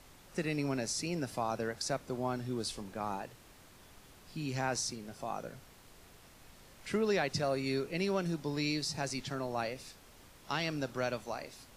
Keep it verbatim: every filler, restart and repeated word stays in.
that anyone has seen the Father except the one who is from God. He has seen the Father. Truly I tell you, anyone who believes has eternal life. I am the bread of life.